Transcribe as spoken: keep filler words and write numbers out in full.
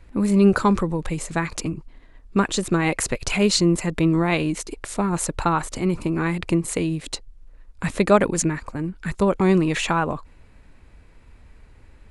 It was an incomparable piece of acting. Much as my expectations had been raised, it far surpassed anything I had conceived. I forgot it was Macklin. I thought only of Shylock.